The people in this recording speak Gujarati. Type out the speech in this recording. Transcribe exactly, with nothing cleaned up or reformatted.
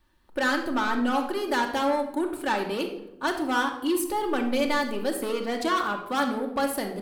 પ્રાંતમાં નોકરીદાતાઓ ગુડ ફ્રાઇડે અથવા ઈસ્ટર મન્ડેના દિવસે રજા આપવાનું પસંદ